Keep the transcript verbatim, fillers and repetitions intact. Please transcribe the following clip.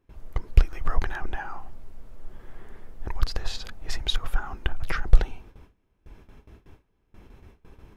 completely broken out now. And what's this? He seems to have found a trampoline.